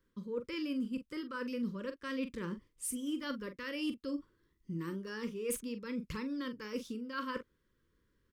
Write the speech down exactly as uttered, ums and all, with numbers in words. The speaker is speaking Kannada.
ಹೋಟೆಲಿನ್ ಹಿತ್ತಲ್ ಬಾಗ್ಲಿನ್ ಹೊರಗ್ ಕಾಲಿಟ್ರ ಸೀದಾ ಗಟಾರೇ ಇತ್ತು. ನಂಗ ಹೇಸ್ಗಿ ಬಂದ್ ಠಣ್ಣಂತ ಹಿಂದ ಹಾರ್